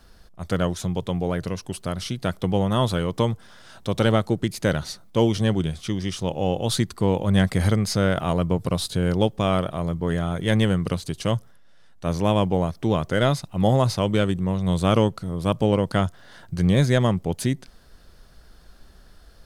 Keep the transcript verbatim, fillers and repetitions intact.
a teda už som potom bol aj trošku starší, tak to bolo naozaj o tom, to treba kúpiť teraz. To už nebude. Či už išlo o ositko, o nejaké hrnce, alebo proste lopár, alebo ja, ja neviem proste čo. Tá zľava bola tu a teraz a mohla sa objaviť možno za rok, za pol roka. Dnes ja mám pocit,